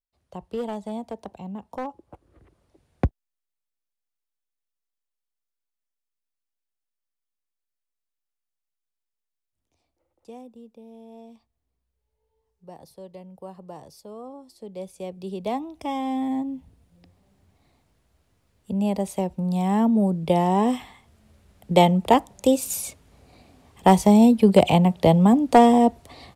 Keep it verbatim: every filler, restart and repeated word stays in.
Tapi rasanya tetap enak kok. Jadi deh, bakso dan kuah bakso sudah siap dihidangkan. Ini resepnya mudah dan praktis. Rasanya juga enak dan mantap.